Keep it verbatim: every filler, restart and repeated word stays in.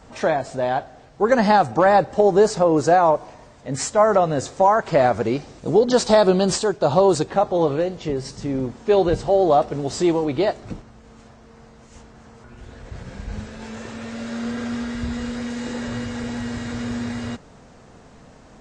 Contrast that. We're going to have Brad pull this hose out and start on this far cavity. And we'll just have him insert the hose a couple of inches to fill this hole up, and we'll see what we get.